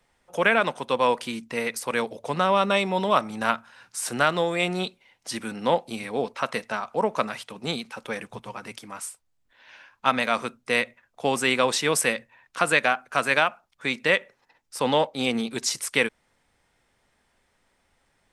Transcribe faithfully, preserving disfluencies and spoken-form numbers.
これらの言葉を聞いてそれを行わない者は皆、砂の上に自分の家を建てた愚かな人に例えることができます。雨が降って洪水が押し寄せ、風が風が吹いてその家に打ちつける。